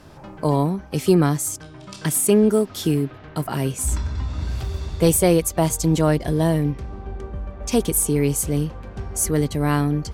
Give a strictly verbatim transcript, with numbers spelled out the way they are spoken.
Or, if you must, a single cube of ice. They say it's best enjoyed alone. Take it seriously, swill it around,